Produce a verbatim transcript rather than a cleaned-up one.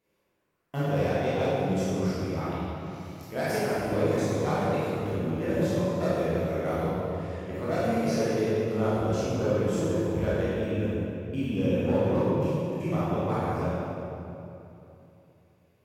Andrea e alcuni sconosciuti mai. Grazie a tutti voi che ascoltate e che contribuite, vi sono davvero innamorato. Ricordatevi che se avete donato da cinque euro in su e compilate il, il modulo, vi, vi mando a casa.